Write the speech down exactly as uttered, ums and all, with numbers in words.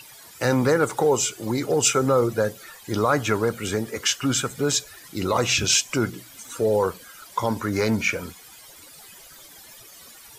And then, of course, we also know that Elijah represents exclusiveness. Elisha stood for comprehension.